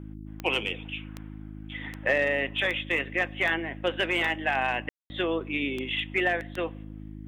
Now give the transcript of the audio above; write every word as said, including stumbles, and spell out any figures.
Może mieć. Cześć, to jest Gracjan. Pozdrowienia dla Desu i Szpilersów.